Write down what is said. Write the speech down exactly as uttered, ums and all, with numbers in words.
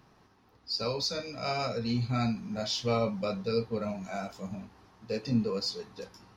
ސައުސަން އާ ރީޙާން ނަޝްވާ ބައްދަލުކުރަން އައި ފަހުން ދެތިން ދުވަސް ވެއްޖެ